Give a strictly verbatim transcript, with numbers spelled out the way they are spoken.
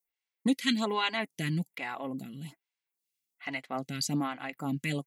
Nyt hän haluaa näyttää nukkea Olgalle. Hänet valtaa samaan aikaan pelko